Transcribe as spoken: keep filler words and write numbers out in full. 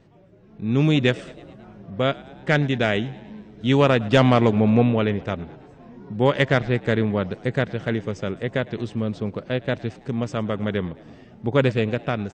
nu muy def ba candidat yi yi war a jàmmarloog moom moom moo leen di tànn boo écarté Karim Wade écarté Khalifa Sall écarté Ousmane Sonko écarté Massamba ak Mademba bu ko defee nga tànn